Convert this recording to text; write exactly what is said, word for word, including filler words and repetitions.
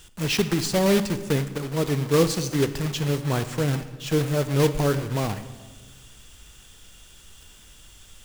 I should be sorry to think that what engrosses the attention of my friend should have no part of mine.